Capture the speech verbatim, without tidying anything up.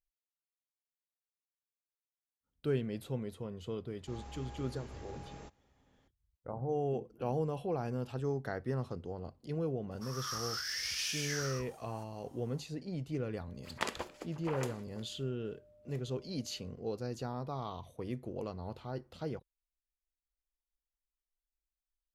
对，没错没错，你说的对，就是就是就是这样子的问题。然后然后呢，后来呢，他就改变了很多了，因为我们那个时候是因为啊、呃我们其实异地了两年，异地了两年是那个时候疫情，我在加拿大回国了，然后他他也